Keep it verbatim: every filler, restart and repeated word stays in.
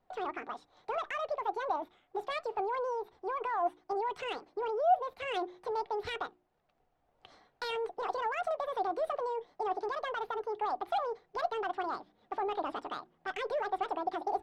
trying to accomplish. Don't let other people's agendas distract you from your needs, your goals, and your time. You want to use this time to make things happen. And, you know, if you're going to launch a new business or you're going to do something new, you know, if you can get it done by the seventeenth, great. But certainly, get it done by the twenty-eighth, before Mercury goes retrograde. But I do like this retrograde because it is